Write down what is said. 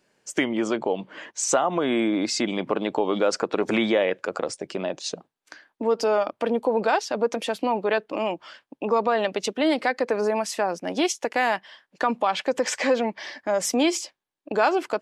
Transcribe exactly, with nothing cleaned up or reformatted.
с тым языком. Самый сильный парниковый газ, который влияет как раз-таки на это все. Вот э, парниковый газ, об этом сейчас много говорят, ну, глобальное потепление, как это взаимосвязано. Есть такая компашка, так скажем, э, смесь газов,